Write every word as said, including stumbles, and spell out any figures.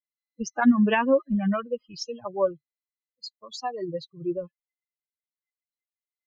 Está nombrado en honor de Gisela Wolf, esposa del descubridor.